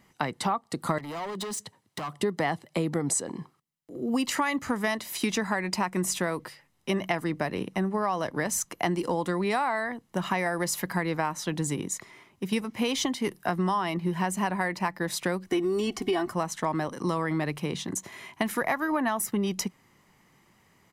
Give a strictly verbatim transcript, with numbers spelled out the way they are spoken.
I talked to cardiologist Doctor Beth Abramson. We try and prevent future heart attack and stroke in everybody, and we're all at risk. And the older we are, the higher our risk for cardiovascular disease. If you have a patient who, of mine who has had a heart attack or a stroke, they need to be on cholesterol-lowering medications. And for everyone else, we need to